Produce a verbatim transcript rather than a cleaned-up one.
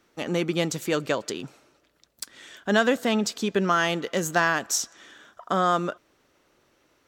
and they begin to feel guilty. Another thing to keep in mind is that um,